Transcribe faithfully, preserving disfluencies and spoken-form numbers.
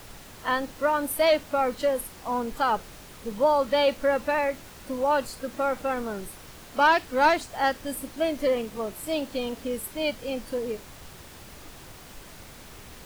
and from safe perches on top, the wall they prepared to watch the performance. Buck rushed at the splintering wood, sinking his teeth into it.